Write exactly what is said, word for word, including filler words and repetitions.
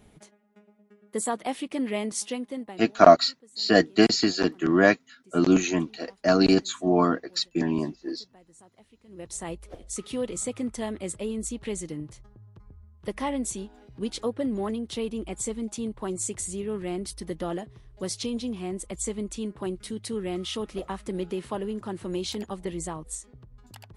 The South African rand strengthened by Hickox said this is a direct allusion to Elliott's war experiences. By the South African website, secured a second term as A N C president. The currency, which opened morning trading at seventeen point six zero rand to the dollar, was changing hands at seventeen point two two rand shortly after midday following confirmation of the results.